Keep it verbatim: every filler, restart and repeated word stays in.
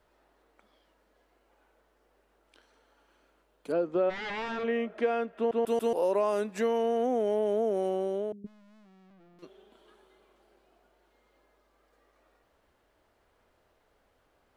كذلك تخرجون